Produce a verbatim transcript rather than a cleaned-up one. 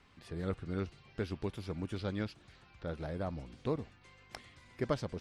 Serían los primeros presupuestos en muchos años tras la era Montoro. ¿Qué pasa? Pues